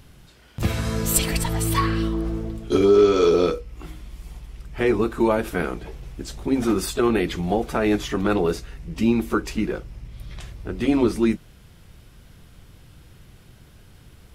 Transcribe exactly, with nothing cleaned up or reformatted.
Secrets of the Sound. Uh. Hey, look who I found. It's Queens of the Stone Age multi-instrumentalist Dean Fertitta. Now, Dean was lead